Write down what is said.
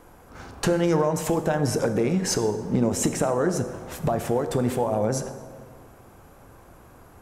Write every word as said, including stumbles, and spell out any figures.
Turning around four times a day, so you know, six hours by four, twenty-four hours.